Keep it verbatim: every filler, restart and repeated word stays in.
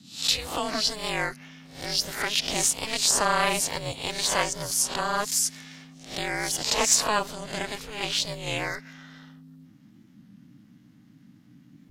two folders in there. There's the French Kiss image size and the image size no stops. There's a text file with a little bit of information in there.